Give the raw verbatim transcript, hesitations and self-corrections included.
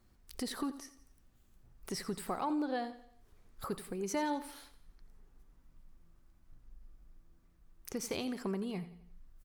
Het is goed. Het is goed voor anderen. Goed voor jezelf. Het is de enige manier.